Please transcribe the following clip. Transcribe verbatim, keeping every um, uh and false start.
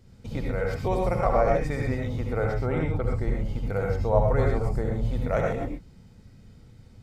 хитрая, что страховая связь не хитрая, что риэлторская не хитрая, что апрейзерская не хитрая.